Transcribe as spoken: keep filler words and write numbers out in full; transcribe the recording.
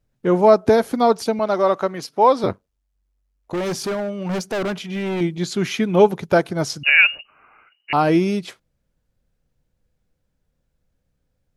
Eu vou até final de semana agora com a minha esposa conhecer um restaurante de, de sushi novo que tá aqui na cidade. Aí, tipo,